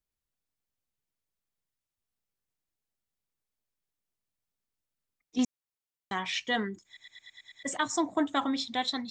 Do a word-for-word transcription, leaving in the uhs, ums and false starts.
Die ja, stimmt. Ist auch so 'n Grund, warum ich in Deutschland nicht